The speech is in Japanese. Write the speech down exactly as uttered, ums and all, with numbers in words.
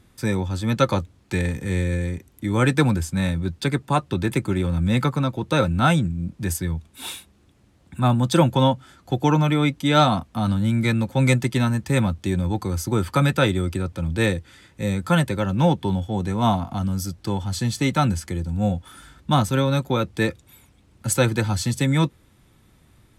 生を始めたかって、えー、言われてもですね、ぶっちゃけパッと出てくるような明確な答えはないんですよ。まあもちろんこの心の領域やあの人間の根源的なねテーマっていうのは僕がすごい深めたい領域だったので、えー、かねてからノートの方ではあのずっと発信していたんですけれども、まあそれをねこうやってスタイフで発信してみよう